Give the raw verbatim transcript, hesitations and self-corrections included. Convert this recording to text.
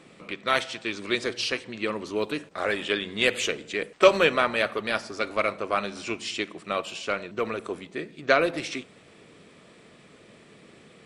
piętnaście to jest w granicach trzech milionów złotych, ale jeżeli nie przejdzie, to my mamy jako miasto zagwarantowany zrzut ścieków na oczyszczalnię do Mlekowity i dalej te ścieki